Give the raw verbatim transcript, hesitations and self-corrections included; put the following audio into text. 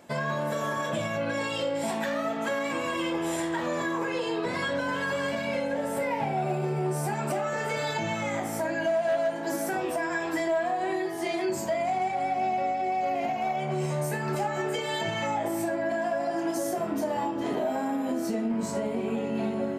Stay.